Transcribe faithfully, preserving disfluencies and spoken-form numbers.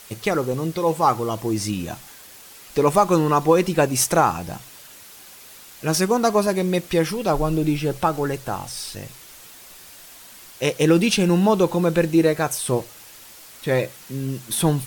È chiaro che non te lo fa con la poesia, te lo fa con una poetica di strada. La seconda cosa che mi è piaciuta quando dice pago le tasse, e, e lo dice in un modo come per dire cazzo, cioè son,